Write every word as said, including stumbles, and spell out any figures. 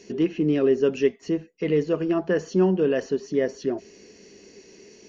Définir les objectifs et les orientations de l'association.